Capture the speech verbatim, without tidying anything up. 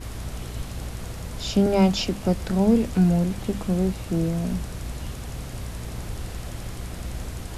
Щенячий патруль мультик в эфире.